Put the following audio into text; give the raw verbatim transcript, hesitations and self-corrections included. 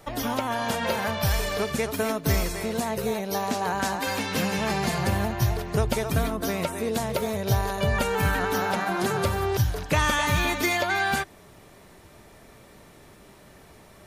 तोके तो बेसी लागेला तोके तो बेसी लागेला